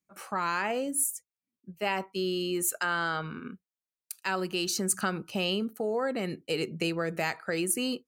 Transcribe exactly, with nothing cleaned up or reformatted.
surprised that these um, allegations come came forward and it, they were that crazy.